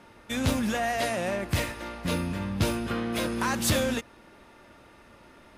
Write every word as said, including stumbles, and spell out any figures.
You lack. I truly